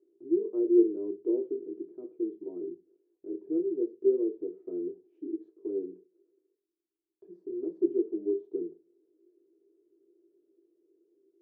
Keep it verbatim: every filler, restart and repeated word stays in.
A new idea now darted into Catherine's mind, and turning as pale as her friend, she exclaimed, "'Tis the messenger from Woodston."